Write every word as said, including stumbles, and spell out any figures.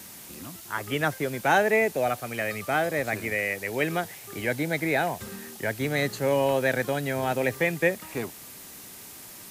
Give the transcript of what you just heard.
¿no? Aquí nació mi padre, toda la familia de mi padre es de aquí sí. de, de Huelma, y yo aquí me he criado. Yo aquí me he hecho de retoño adolescente. Qué